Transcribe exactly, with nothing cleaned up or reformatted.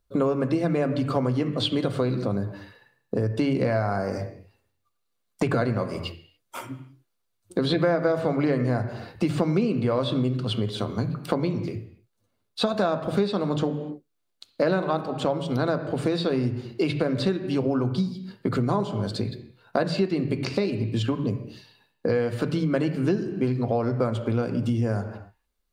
noget, men det her med, om de kommer hjem og smitter forældrene, det er, det gør de nok ikke. Jeg vil se, hvad, hvad er formuleringen her? Det er formentlig også mindre smitsomt, ikke? Formentlig. Så er der professor nummer to. Allan Randrup Thomsen, han er professor i eksperimentel virologi ved Københavns Universitet. Og han siger, at det er en beklagelig beslutning, øh, fordi man ikke ved, hvilken rolle børn spiller i de her